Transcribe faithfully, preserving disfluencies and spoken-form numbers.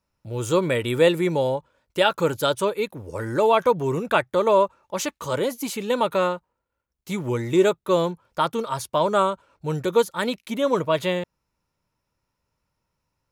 म्हजो मेडीवेल विमो त्या खर्चाचो एक व्हडलो वांटो भरून काडटलो अशें खरेंच दिशिल्लें म्हाका. ती व्हडली रक्कम तातूंत आस्पावना म्हणटकच आनीक कितें म्हणपाचें?